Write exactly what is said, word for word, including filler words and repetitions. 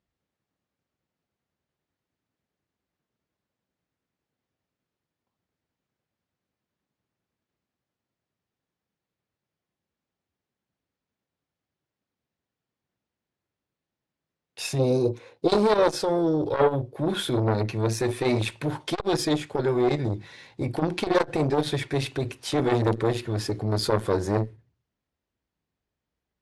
Sim. Em relação ao, ao curso, né, que você fez, por que você escolheu ele e como que ele atendeu suas perspectivas depois que você começou a fazer?